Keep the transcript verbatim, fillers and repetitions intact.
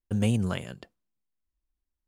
the mainland.